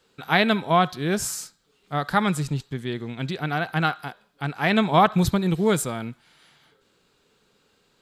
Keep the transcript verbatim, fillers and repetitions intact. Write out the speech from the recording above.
an einem Ort ist, äh, kann man sich nicht bewegen. An, die, an, einer, an einem Ort muss man in Ruhe sein.